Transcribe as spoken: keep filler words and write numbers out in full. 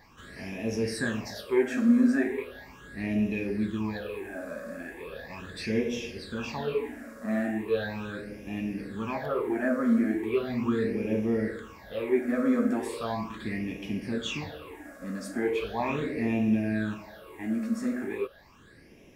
Uh, as I said, it's spiritual music, and uh, we do it uh, at church especially. And uh, and whatever whatever you're dealing with, whatever every every of those songs can can touch you in a spiritual way, and uh, and you can take it.